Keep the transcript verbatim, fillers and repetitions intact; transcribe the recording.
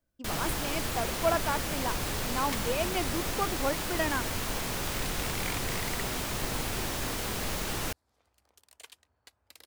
ಈ ವಾಸನೆ ತಡ್ಕೊಳಕ್ಕಾಗ್ತಿಲ್ಲ. ನಾವು ಬೇಗನೆ ದುಡ್ಡು ಕೊಟ್ಟು ಹೊರಟ್ಬಿಡೋಣ.